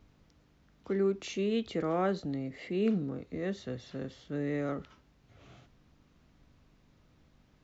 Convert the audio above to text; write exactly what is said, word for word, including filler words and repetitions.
включить разные фильмы ссср